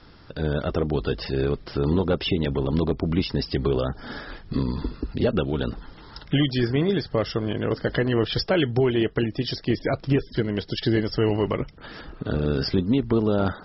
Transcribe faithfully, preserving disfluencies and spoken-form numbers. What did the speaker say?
отработать. Вот много общения было, много публичности было. Я доволен. Люди изменились, по вашему мнению? Вот как они вообще стали более политически ответственными с точки зрения своего выбора? С людьми было